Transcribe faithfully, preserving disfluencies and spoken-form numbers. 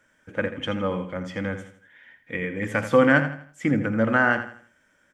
estar escuchando canciones eh, de esa zona sin entender nada.